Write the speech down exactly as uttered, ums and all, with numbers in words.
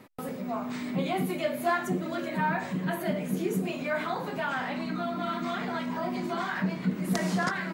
And yes, to get zapped into look at her, I said, excuse me, you're a hell of a guy. I mean, blah, blah, blah. You're like, elegant guy. I mean, you said shy.